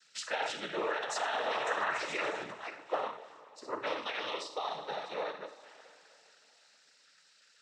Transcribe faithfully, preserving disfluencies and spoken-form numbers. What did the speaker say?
scratching the door outside, like trying to get open the microphone. So we're going to make a little spot in the backyard.